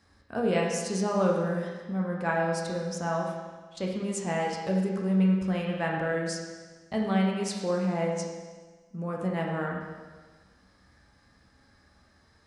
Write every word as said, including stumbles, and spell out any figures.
Oh yes, 'tis all over, murmured Giles to himself, shaking his head over the glooming plain of embers, and lining his forehead more than ever.